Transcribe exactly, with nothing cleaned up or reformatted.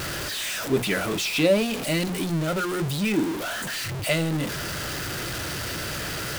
with your host Jay and another review. And